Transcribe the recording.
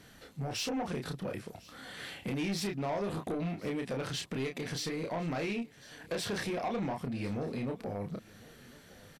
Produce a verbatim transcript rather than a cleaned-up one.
Maar sommige het getwyfel. En Jesus het nader gekom en met hulle gespreek en gesê, aan my is gegee alle mag in die hemel en op aarde.